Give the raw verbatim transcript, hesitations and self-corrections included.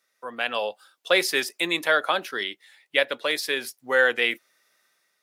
environmental places in the entire country. Yet the places where they